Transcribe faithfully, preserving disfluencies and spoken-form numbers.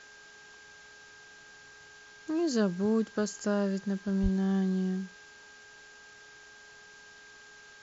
не забудь поставить напоминание